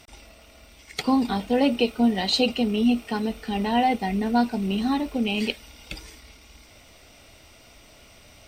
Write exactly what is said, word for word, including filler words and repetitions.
ކޮން އަތޮޅެއްގެ ކޮން ރަށެއްގެ މީހެއް ކަމެއް ކަނޑާޅައި ދަންނަވާކަށް މިހާރަކު ނޭނގެ